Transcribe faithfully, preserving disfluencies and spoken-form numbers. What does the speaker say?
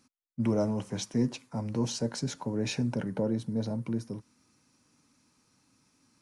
Durant el festeig, ambdós sexes cobreixen territoris més amplis del que correspon.